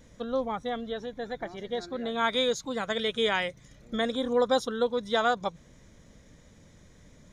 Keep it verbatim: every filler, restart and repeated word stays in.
सुल्लू वहाँ से हम जैसे तैसे कचरे के इसको निगा के इसको यहाँ तक लेके आए। मैंने कि रोड पे सुल्लू कुछ ज़्यादा